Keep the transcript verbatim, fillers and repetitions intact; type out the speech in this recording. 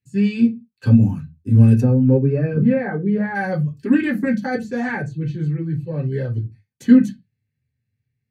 See? Come on. You want to tell them what we have? Yeah, we have three different types of hats, which is really fun. We have a two...